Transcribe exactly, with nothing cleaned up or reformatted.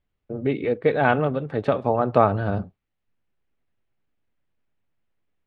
Bị kết án mà vẫn phải chọn phòng an toàn hả?